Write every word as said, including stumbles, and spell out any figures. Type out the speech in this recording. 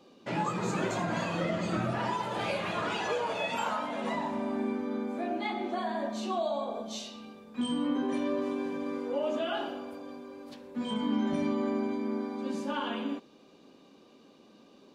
Remember George. Order. To sign.